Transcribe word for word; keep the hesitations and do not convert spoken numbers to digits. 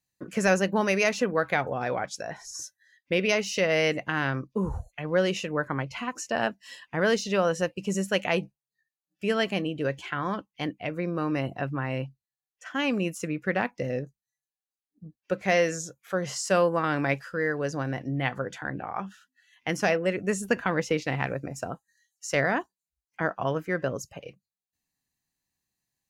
because I was like, well, maybe I should work out while I watch this. Maybe I should, um, ooh, I really should work on my tax stuff. I really should do all this stuff because it's like, I feel like I need to account and every moment of my time needs to be productive because for so long, my career was one that never turned off. And so I literally, this is the conversation I had with myself. Sarah, are all of your bills paid?